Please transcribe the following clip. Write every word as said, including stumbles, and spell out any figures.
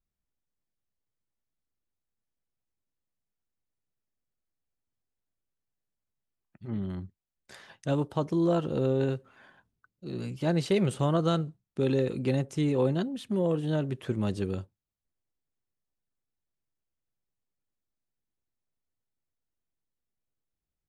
Hmm. Ya bu paddle'lar e, e, yani şey mi, sonradan böyle genetiği oynanmış mı, orijinal bir tür mü acaba?